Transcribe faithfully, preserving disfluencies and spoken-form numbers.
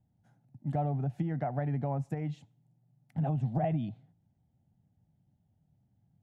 got over the fear, got ready to go on stage, and I was ready.